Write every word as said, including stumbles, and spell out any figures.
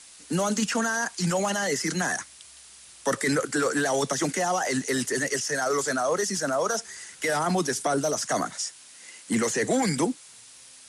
no han dicho nada y no van a decir nada. Porque lo, lo, la votación quedaba, el, el, el senado, los senadores y senadoras quedábamos de espalda a las cámaras. Y lo segundo